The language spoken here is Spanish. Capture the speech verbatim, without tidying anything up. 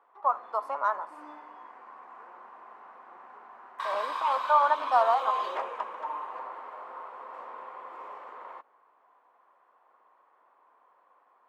por dos semanas. Es diferente a una picadora de mosquito.